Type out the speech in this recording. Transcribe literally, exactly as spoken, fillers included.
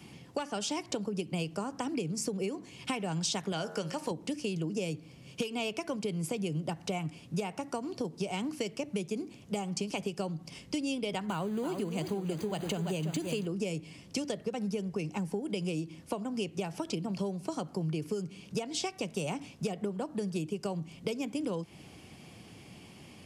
Qua khảo sát, trong khu vực này có tám điểm xung yếu, hai đoạn sạt lở cần khắc phục trước khi lũ về. Hiện nay, các công trình xây dựng đập tràn và các cống thuộc dự án vê kép pê chín đang triển khai thi công. Tuy nhiên, để đảm bảo lúa vụ hè thu được thu hoạch trọn vẹn trước khi lũ về, Chủ tịch Ủy ban nhân dân huyện An Phú đề nghị Phòng Nông nghiệp và Phát triển nông thôn phối hợp cùng địa phương giám sát chặt chẽ và đôn đốc đơn vị thi công để nhanh tiến độ.